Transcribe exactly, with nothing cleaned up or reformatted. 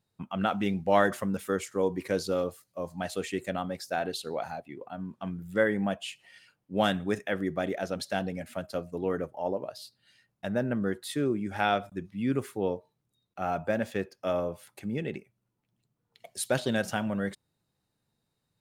I'm not being barred from the first row because of, of my socioeconomic status or what have you. I'm, I'm very much one with everybody as I'm standing in front of the Lord of all of us. And then number two, you have the beautiful uh, benefit of community, especially in a time when we're